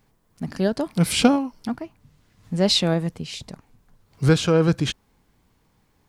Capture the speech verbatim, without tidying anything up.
נקריא אותו? אפשר. אוקיי. זה שאוהב את אשתו. ושאוהב את אשתו.